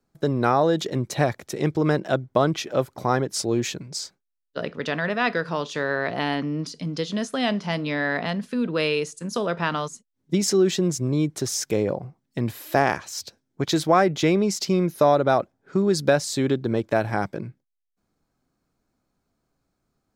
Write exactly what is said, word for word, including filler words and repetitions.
the knowledge and tech to implement a bunch of climate solutions. Like regenerative agriculture and indigenous land tenure and food waste and solar panels. These solutions need to scale, and fast, which is why Jamie's team thought about who is best suited to make that happen.